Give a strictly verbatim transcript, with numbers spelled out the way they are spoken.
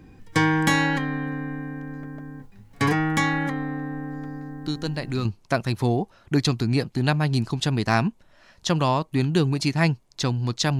Từ Tân Đại Đường tặng thành phố được trồng thử nghiệm từ năm hai nghìn không trăm mười tám. Trong đó tuyến đường Nguyễn Chí Thanh trồng một trăm